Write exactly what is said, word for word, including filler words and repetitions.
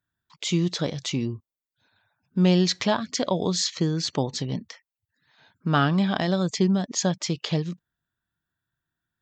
tyve treogtyve. Meldes klar til årets fede sportsevent. Mange har allerede tilmeldt sig til kalve